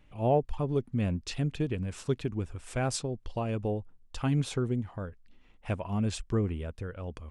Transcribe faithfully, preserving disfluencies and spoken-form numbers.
all public men tempted and afflicted with a facile, pliable, time-serving heart have honest Brodie at their elbow.